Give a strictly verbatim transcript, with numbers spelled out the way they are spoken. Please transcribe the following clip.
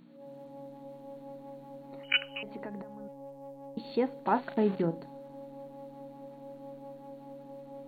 Когда мы исчез, Пасха идет.